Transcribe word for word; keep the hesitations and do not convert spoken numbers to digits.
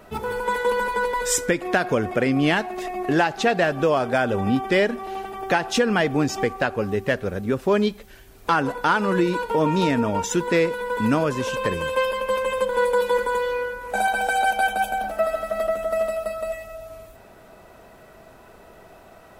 Spectacol premiat la cea de-a doua gală Uniter ca cel mai bun spectacol de teatru radiofonic al anului o mie nouă sute nouăzeci și trei.